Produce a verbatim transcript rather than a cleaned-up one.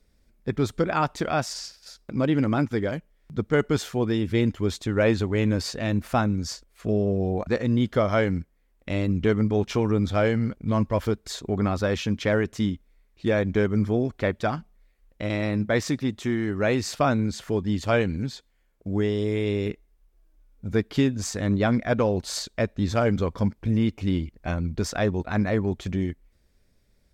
It was put out to us not even a month ago. The purpose for the event was to raise awareness and funds for the Aniko Home and Durbanville Children's Home, non-profit organisation, charity here in Durbanville, Cape Town, and basically to raise funds for these homes where the kids and young adults at these homes are completely um, disabled, unable to do